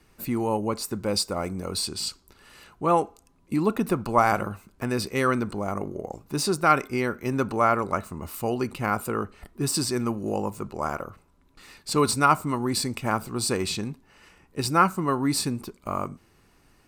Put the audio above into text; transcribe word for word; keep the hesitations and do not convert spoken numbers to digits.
if you will, what's the best diagnosis? Well, you look at the bladder, and there's air in the bladder wall. This is not air in the bladder like from a Foley catheter. This is in the wall of the bladder. So it's not from a recent catheterization. It's not from a recent uh,